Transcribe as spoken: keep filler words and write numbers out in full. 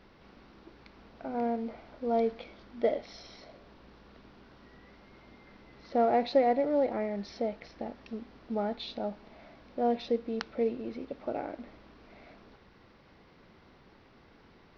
on like this. So actually I didn't really iron six that m much, so it'll actually be pretty easy to put on.